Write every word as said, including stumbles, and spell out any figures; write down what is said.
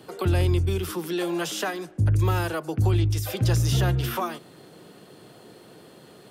Akola ni beautiful vile una shine. Admirable qualities, features zisha define.